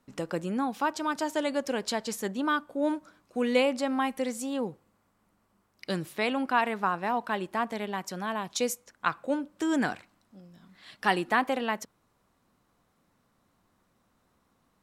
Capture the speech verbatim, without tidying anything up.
Uite că din nou facem această legătură, ceea ce sădim acum, culegem mai târziu. În felul în care va avea o calitate relațională acest acum tânăr. Da. Calitate relațională